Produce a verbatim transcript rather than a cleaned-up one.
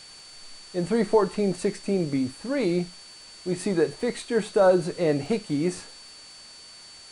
In three fourteen sixteen B three, we see that fixture studs and hickeys